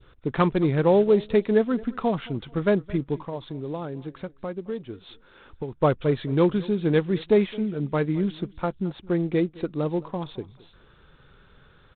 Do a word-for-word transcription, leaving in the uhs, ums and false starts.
The company had always taken every precaution to prevent people crossing the lines except by the bridges, both by placing notices in every station and by the use of patent spring gates at level crossings.